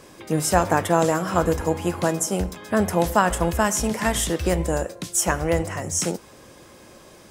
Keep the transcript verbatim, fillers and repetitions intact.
有效打造良好的头皮环境，让头发从发型开始变得强韧弹性。